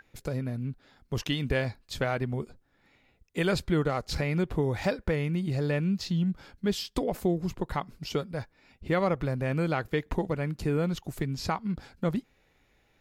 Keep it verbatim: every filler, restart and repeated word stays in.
efter hinanden, måske endda tværtimod. Ellers blev der trænet på halv bane i halvanden time med stor fokus på kampen søndag. Her var der blandt andet lagt vægt på, hvordan kæderne skulle finde sammen, når vi